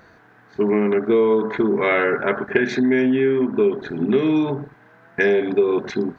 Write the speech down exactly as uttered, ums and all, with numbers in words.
So we're going to go to our application menu, go to new, and go to